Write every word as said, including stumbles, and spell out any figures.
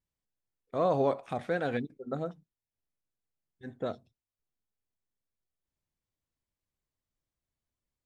اه، هو حرفيا اغانيه كلها. انت